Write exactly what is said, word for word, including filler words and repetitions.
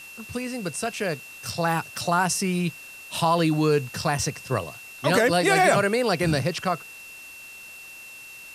pleasing, but such a cla- classy Hollywood classic thriller. You okay, know? Like, yeah, like, yeah. You know what I mean? Like in the Hitchcock